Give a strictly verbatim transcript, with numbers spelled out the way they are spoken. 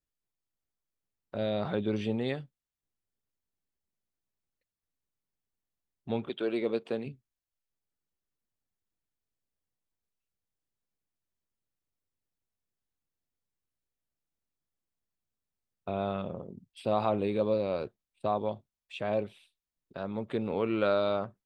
آه هيدروجينية. ممكن تقولي إجابات تاني؟ آه بصراحة الإجابة صعبة، مش عارف. يعني ممكن نقول